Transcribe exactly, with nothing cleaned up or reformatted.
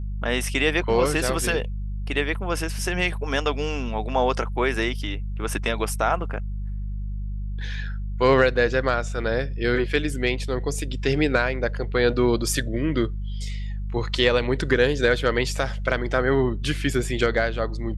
Mas queria ver com Pô, você se já você. vi. Queria ver com você se você me recomenda algum, alguma outra coisa aí que, que você tenha gostado, cara. Pô, Red Dead é massa, né? Eu, infelizmente, não consegui terminar ainda a campanha do, do segundo, porque ela é muito grande, né? Ultimamente, tá, pra mim, tá meio difícil, assim, jogar jogos muito